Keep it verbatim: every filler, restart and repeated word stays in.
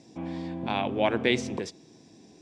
uh, water-based and